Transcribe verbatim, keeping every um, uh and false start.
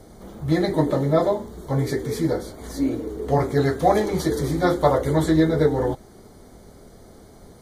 viene contaminado con insecticidas. Sí. Porque le ponen insecticidas para que no se llene de gorgojos.